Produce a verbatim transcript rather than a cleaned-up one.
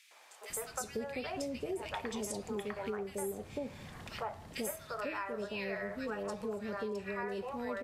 Perfectly good. Because I can get things in like this. But this little guy over here, who I who I've had to move around the entire